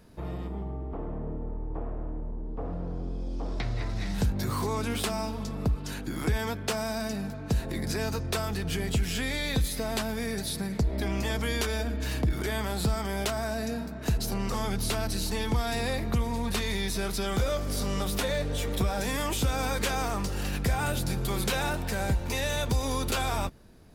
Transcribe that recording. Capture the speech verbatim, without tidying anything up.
Ты ходишь в зал, и время тает, и где-то там диджей чужие ставит сны. Ты мне привет, и время замирает, становится тесней в моей груди. Сердце рвется навстречу к твоим шагам, каждый твой взгляд как небо утра.